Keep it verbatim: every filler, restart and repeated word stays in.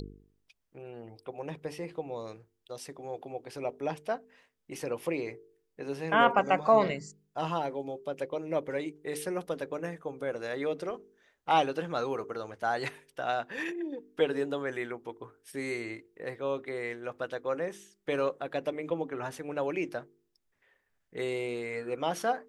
mm, como una especie, es como, no sé, como, como que se lo aplasta y se lo fríe. Entonces Ah, lo ponemos en el, patacones. ajá, como patacón, no, pero ahí, ese en los patacones es con verde. Hay otro, ah, el otro es maduro, perdón, me estaba ya, estaba perdiéndome el hilo un poco. Sí, es como que los patacones, pero acá también como que los hacen una bolita eh, de masa